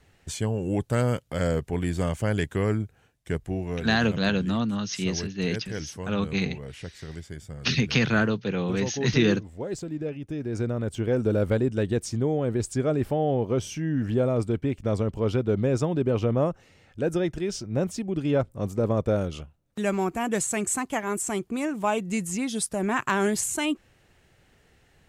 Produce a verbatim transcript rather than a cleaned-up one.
Autant uh, por les enfants à l'école que por... Uh, claro, claro, no, no, sí, eso es de hecho es algo que... Pour, uh, chaque service incendie. Qué raro, pero es, es divertido. Voix et Solidarité des aidants naturels de la vallée de la Gatineau investira les fonds reçus via l'As de Pique dans un projet de maison d'hébergement. La directrice Nancy Boudria en dit davantage. Le montant de cinq cent quarante-cinq mille va être dédié justement à un cinq